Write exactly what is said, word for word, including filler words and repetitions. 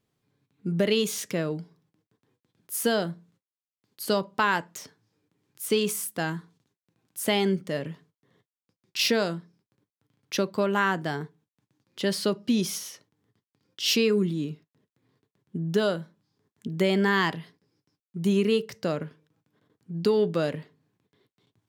breskev, c, copat, cesta, center, č, čokolada, časopis, čevlji, d, denar, direktor, dober,